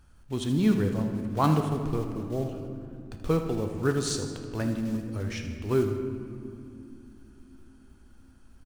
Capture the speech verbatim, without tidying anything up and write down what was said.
was a new river with wonderful purple water, the purple of river silt blending with ocean blue.